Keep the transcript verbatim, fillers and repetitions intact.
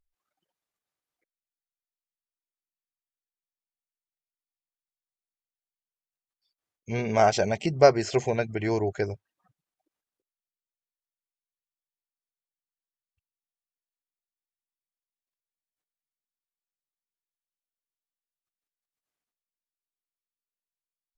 مم، ما عشان اكيد بقى بيصرفوا هناك باليورو وكده.